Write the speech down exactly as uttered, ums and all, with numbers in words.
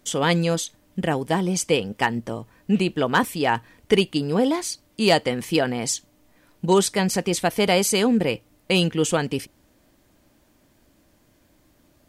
ocho años, raudales de encanto, diplomacia, triquiñuelas y atenciones. Buscan satisfacer a ese hombre e incluso anticipar